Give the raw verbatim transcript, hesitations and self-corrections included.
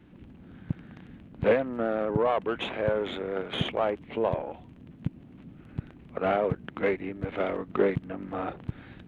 Then uh, Roberts has a slight flaw, but I would grade him if I were grading him uh,